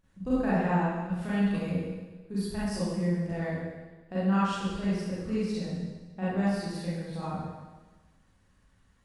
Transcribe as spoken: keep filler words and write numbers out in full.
Book I have, a friend gave, whose pencil here and there had notched the place that pleased him, at rest his fingers are.